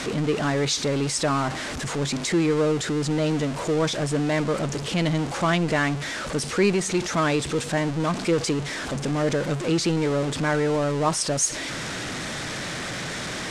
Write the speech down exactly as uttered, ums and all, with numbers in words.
In the Irish Daily Star, the forty-two-year-old who was named in court as a member of the Kinahan crime gang was previously tried but found not guilty of the murder of eighteen-year-old Mariora Rostas.